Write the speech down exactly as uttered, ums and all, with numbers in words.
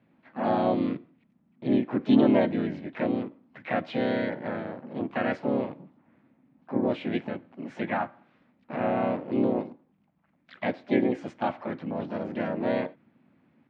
А, и Кутиньо не е бил извикан, така че а, интересно кого ще викнат сега. А, но ето ти един състав, който може да разгледаме.